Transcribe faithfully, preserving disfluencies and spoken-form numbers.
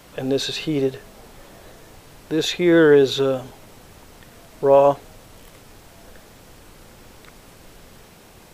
and this is heated. This here is uh, raw.